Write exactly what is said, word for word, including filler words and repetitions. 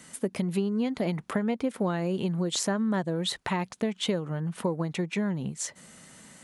the convenient and primitive way in which some mothers packed their children for winter journeys.